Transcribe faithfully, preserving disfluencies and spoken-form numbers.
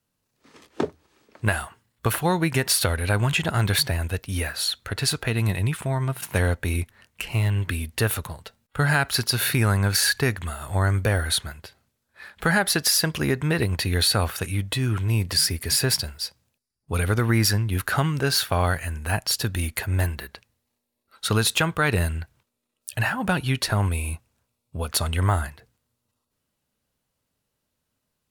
Now, before we get started, I want you to understand that yes, participating in any form of therapy can be difficult. Perhaps it's a feeling of stigma or embarrassment. Perhaps it's simply admitting to yourself that you do need to seek assistance. Whatever the reason, you've come this far, and that's to be commended. So let's jump right in. And how about you tell me what's on your mind?